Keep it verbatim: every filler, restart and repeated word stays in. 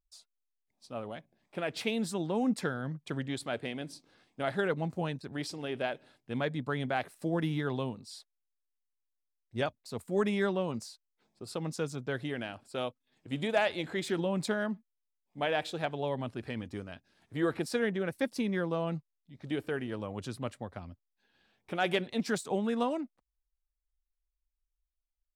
It's another way. Can I change the loan term to reduce my payments? You know, I heard at one point recently that they might be bringing back forty-year loans. Yep, so forty-year loans. So someone says that they're here now. So if you do that, you increase your loan term, you might actually have a lower monthly payment doing that. If you were considering doing a fifteen-year loan, you could do a thirty-year loan, which is much more common. Can I get an interest-only loan?